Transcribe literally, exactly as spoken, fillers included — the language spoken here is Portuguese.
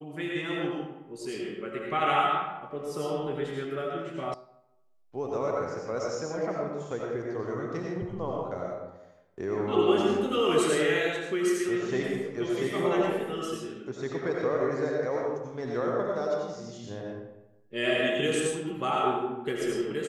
vendendo, ou seja, vai ter que parar a produção do investimento lá no espaço. Pô, da hora, cara. Você parece que você manja muito isso aí de petróleo. Eu não entendo muito, não, cara. Eu não manjo muito, não. Isso aí é conhecido. Eu sei, eu sei que o, eu sei que o petróleo é, é o melhor qualidade que existe, né? É, e preço muito baixo. Quer dizer, o preço